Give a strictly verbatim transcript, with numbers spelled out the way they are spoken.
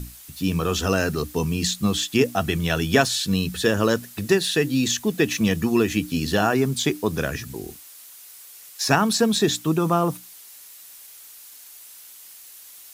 Tím rozhlédl po místnosti, aby měl jasný přehled, kde sedí skutečně důležití zájemci o dražbu. Sám jsem si studoval v